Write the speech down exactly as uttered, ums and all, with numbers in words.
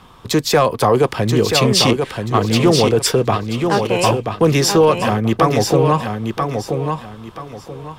就叫找一个朋友亲戚啊，你用我的车吧，你用我的车吧。问题是说啊，你帮我供咯，你帮我供咯，你帮我供咯。